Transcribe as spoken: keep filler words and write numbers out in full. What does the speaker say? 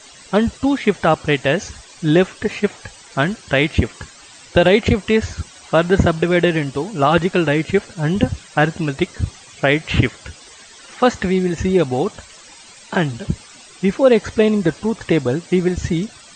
and two shift operators, left shift and right shift. The right shift is further subdivided into logical right shift and arithmetic right shift. First we will see about AND. Before explaining the truth table, we will see